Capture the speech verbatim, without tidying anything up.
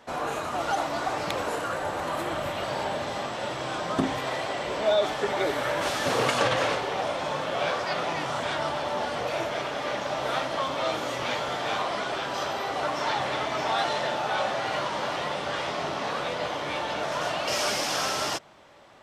that was pretty good.